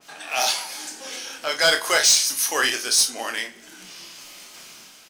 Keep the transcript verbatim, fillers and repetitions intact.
Uh, I've got a question for you this morning.